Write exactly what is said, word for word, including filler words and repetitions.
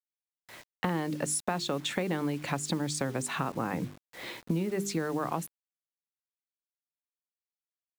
and a special trade-only customer service hotline. New this year, we're also